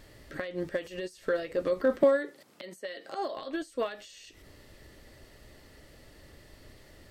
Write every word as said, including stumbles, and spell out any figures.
Pride and Prejudice for like a book report and said, oh, I'll just watch